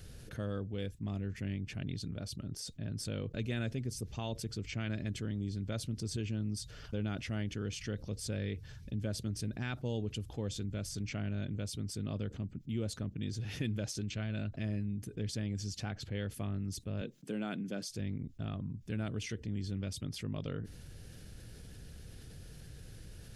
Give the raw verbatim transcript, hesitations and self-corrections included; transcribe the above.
occur with monitoring Chinese investments. And so, again, I think it's the politics of China entering these investment decisions. They're not trying to restrict, let's say, investments in Apple, which of course invests in China, investments in other comp- U S companies invest in China. And they're saying this is taxpayer funds, but they're not investing, um, they're not restricting these investments from other